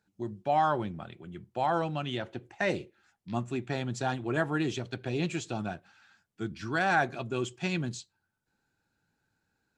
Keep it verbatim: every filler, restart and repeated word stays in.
We're borrowing money. When you borrow money, you have to pay monthly payments, annual, whatever it is, you have to pay interest on that. The drag of those payments